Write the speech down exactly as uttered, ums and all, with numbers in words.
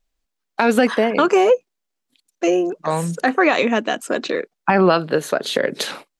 I was like, thanks. Okay. Thanks. Um, I forgot you had that sweatshirt. I love this sweatshirt.